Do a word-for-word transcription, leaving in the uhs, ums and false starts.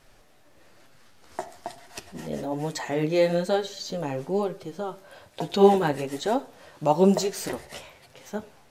근데 너무 잘게 써주지 말고 이렇게 해서 도톰하게, 그죠? 먹음직스럽게 이렇게 해서